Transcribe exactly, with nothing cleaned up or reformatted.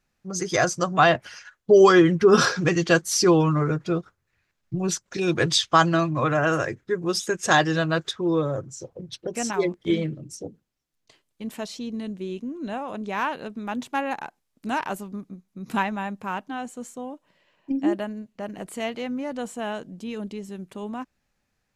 Muss ich erst noch mal holen durch Meditation oder durch Muskelentspannung oder bewusste Zeit in der Natur und, so, und spazieren Genau, in gehen und so. in verschiedenen Wegen, ne? Und ja, äh, manchmal, äh, ne, also m- m- bei meinem Partner ist es so, Mhm. äh, dann, dann erzählt er mir, dass er die und die Symptome